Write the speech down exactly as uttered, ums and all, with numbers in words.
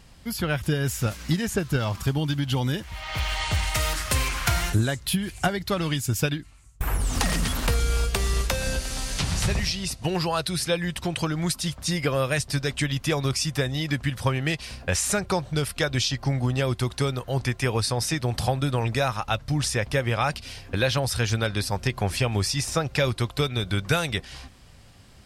Sur R T S, il est sept heures, très bon début de journée. L'actu avec toi Loris, salut. Salut Gis, bonjour à tous. La lutte contre le moustique tigre reste d'actualité en Occitanie. Depuis le premier mai, cinquante-neuf cas de chikungunya autochtones ont été recensés, dont trente-deux dans le Gard, à Pouls et à Caveyrac. L'agence régionale de santé confirme aussi cinq cas autochtones de dengue.